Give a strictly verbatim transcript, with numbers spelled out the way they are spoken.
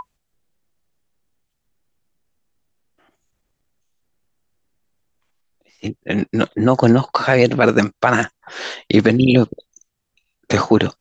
Sí, eh, No, no conozco a Javier Bardempana y Penélope, te juro.